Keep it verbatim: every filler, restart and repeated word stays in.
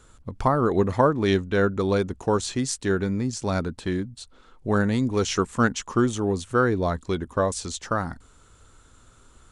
A pirate would hardly have dared to lay the course he steered in these latitudes, where an English or French cruiser was very likely to cross his track.